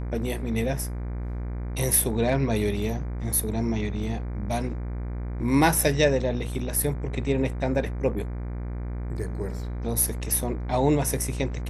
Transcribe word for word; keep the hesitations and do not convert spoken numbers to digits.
compañías mineras, en su gran mayoría, en su gran mayoría, van más allá de la legislación porque tienen estándares propios. De acuerdo. Entonces, que son aún más exigentes que